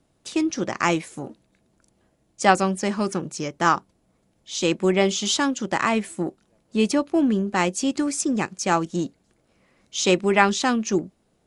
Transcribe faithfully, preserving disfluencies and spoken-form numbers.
天主的爱抚。教宗最后总结道，谁不认识上主的爱抚，也就不明白基督信仰教义。谁不让上主